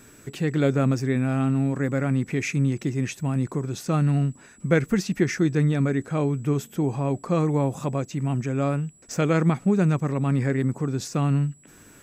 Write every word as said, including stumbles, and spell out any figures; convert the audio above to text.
کێک لە دامەزرێنان و ڕێبەرانی پێشین یەکێتی نیشتمانی کوردستان و بەرپرسی پێشووی دەنگی ئەمریکا و دۆست و هاوکار و خەباتی مام جەلال، سالار مەحموود ئەندە پەرلەمانی هەرێمی کوردستان